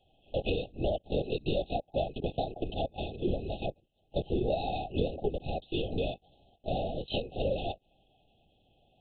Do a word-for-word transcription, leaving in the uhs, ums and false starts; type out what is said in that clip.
โอเคโน้ตเพิ่มนิดเดียวครับก่อนจะไปฟังคุณท็อปอ่านเรื่องนะครับก็คือว่าเรื่องคุณภาพเสียงเนี่ยเอ่อเช่นเขาเลยฮะ